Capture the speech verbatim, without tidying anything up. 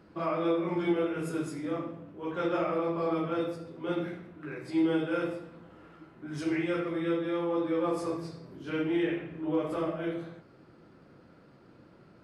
على الأنظمة الأساسية وكذا على طلبات منح الاعتمادات للجمعيات الرياضية ودراسة جميع الوثائق